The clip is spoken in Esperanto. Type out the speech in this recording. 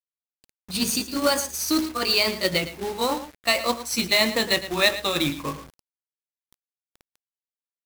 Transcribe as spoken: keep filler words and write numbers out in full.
Ĝi situas sudoriente de Kubo kaj okcidente de Puerto Riko.